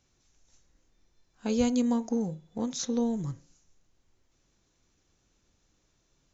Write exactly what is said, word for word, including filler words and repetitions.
а я не могу он сломан